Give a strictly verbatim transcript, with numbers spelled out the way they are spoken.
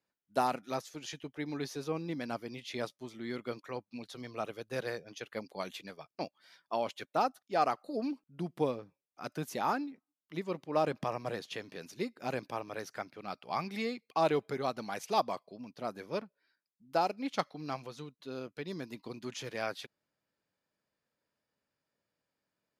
dar la sfârșitul primului sezon nimeni n-a venit și i-a spus lui Jurgen Klopp mulțumim, la revedere, încercăm cu altcineva. Nu, au așteptat, iar acum, după atâția ani, Liverpool are în palmares Champions League, are în palmares campionatul Angliei, are o perioadă mai slabă acum, într-adevăr, dar nici acum n-am văzut pe nimeni din conducerea